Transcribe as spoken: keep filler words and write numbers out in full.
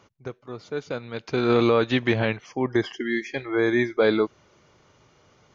The process and methodology behind food distribution varies by location.